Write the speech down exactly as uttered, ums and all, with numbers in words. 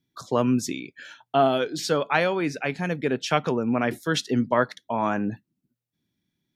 clumsy. Uh, so I always, I kind of get a chuckle. And when I first embarked on